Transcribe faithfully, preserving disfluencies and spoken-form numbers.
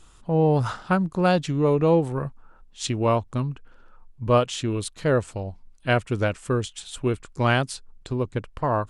"Oh, I'm glad you rode over," she welcomed, but she was careful, after that first swift glance, to look at Park